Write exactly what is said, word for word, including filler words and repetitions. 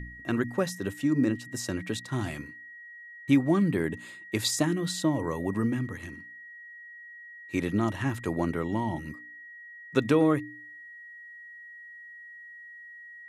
and requested a few minutes of the senator's time. He wondered if Sanosoro would remember him. He did not have to wonder long. The door